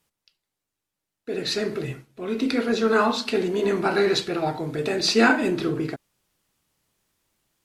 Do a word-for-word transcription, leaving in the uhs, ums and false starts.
Per exemple, polítiques regionals que eliminen barreres per a la competència entre ubicacions.